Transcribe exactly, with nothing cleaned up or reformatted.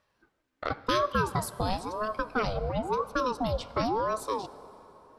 Até que essas coisas nunca caem, mas infelizmente caem no acidente.